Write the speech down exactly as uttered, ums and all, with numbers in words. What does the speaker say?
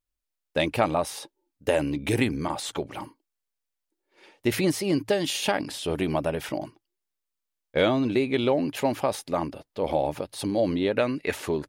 Den kallas den grymma skolan. Det finns inte en chans att rymma därifrån. Ön ligger långt från fastlandet och havet som omger den är fullt